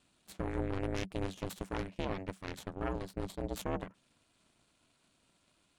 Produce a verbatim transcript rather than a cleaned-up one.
So your money-making is justified here in the face of lawlessness and disorder.